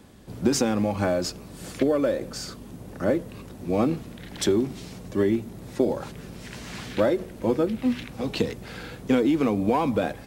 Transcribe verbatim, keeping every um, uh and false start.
This animal has four legs, right? One, two, three, four. Right? Both of you? Mm-hmm. Okay. You know, even a wombat